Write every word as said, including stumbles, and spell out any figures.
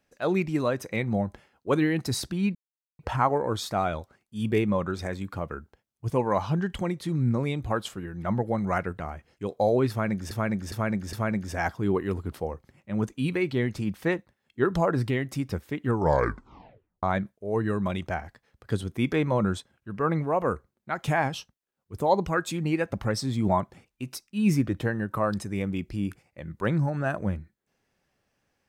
L E D lights, and more. Whether you're into speed, power, or style, eBay Motors has you covered. With over one hundred twenty-two million parts for your number one ride or die, you'll always find, ex- find, ex- find, ex- find exactly what you're looking for. And with eBay Guaranteed Fit, your part is guaranteed to fit your ride, time, or your money back. Because with eBay Motors, you're burning rubber, not cash. With all the parts you need at the prices you want, it's easy to turn your car into the M V P and bring home that win.